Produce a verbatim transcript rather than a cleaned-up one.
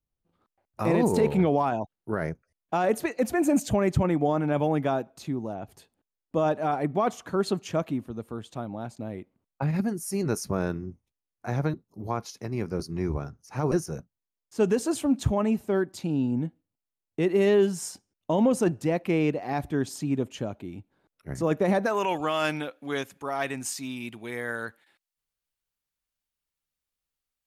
and oh, it's taking a while. Right. Uh, it's been it's been since twenty twenty-one, and I've only got two left. But uh, I watched Curse of Chucky for the first time last night. I haven't seen this one. I haven't watched any of those new ones. How is it? So this is from twenty thirteen. It is almost a decade after Seed of Chucky. Right. So like they had that little run with Bride and Seed where